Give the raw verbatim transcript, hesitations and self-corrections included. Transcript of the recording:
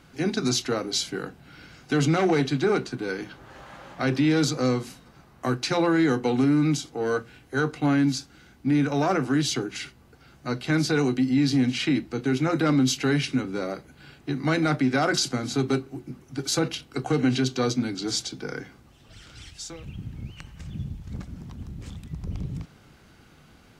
into the stratosphere. There's no way to do it today. Ideas of artillery or balloons or airplanes need a lot of research. Uh, Ken said it would be easy and cheap, but there's no demonstration of that. It might not be that expensive, but th such equipment just doesn't exist today. So.